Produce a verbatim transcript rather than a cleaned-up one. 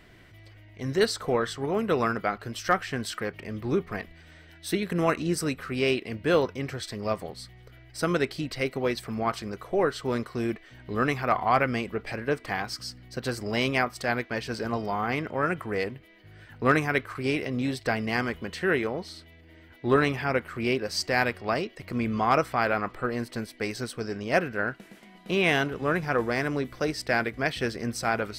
In this course, we're going to learn about construction script and blueprint, so you can more easily create and build interesting levels. Some of the key takeaways from watching the course will include learning how to automate repetitive tasks, such as laying out static meshes in a line or in a grid, learning how to create and use dynamic materials, learning how to create a static light that can be modified on a per instance basis within the editor, and learning how to randomly place static meshes inside of a